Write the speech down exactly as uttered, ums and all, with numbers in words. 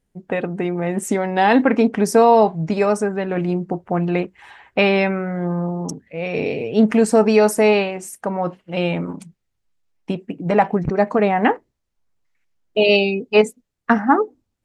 interdimensional, porque incluso dioses del Olimpo, ponle, em, eh, incluso dioses como em, típi- de la cultura coreana, eh, es, ajá,